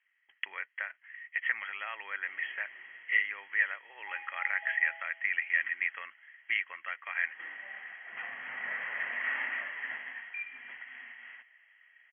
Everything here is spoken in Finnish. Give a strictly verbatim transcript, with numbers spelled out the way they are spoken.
että, että semmoiselle alueelle, missä ei ole vielä ollenkaan räksiä tai tilhiä, niin niitä on viikon tai kahden.